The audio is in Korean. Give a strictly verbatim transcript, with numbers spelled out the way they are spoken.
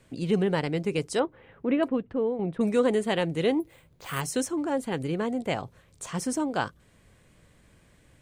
이름을 말하면 되겠죠? 우리가 보통 존경하는 사람들은 자수성가한 사람들이 많은데요. 자수성가.